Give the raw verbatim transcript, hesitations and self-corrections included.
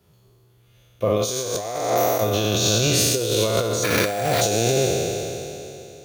Per la seva part, els jansenistes es van calcindrar en seguir-ho.